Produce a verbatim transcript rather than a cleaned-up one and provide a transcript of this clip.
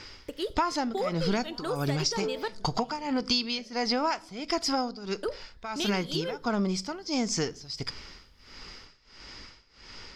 パンさん向かいのフラットが終わりまして、ここからの ティービーエス ラジオは生活は踊る。パーソナリティはコラムニストのジェーンス、そして